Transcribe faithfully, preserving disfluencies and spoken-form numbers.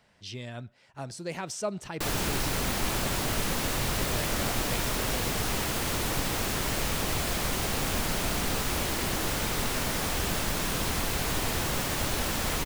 gym. Um, so they have some type of